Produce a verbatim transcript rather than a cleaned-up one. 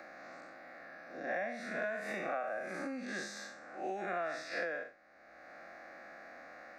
Next, I think I just organize shit.